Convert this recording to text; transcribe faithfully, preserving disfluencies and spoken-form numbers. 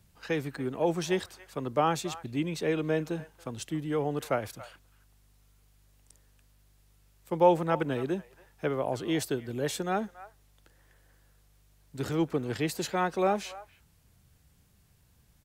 geef ik u een overzicht van de basisbedieningselementen van de Studio honderdvijftig. Van boven naar beneden hebben we als eerste de lessenaar, de geroepen registerschakelaars,